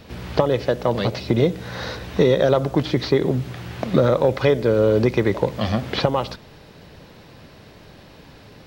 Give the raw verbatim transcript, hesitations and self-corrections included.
dans les fêtes en oui. particulier. Et elle a beaucoup de succès auprès de, des Québécois. Uh-huh. Ça marche très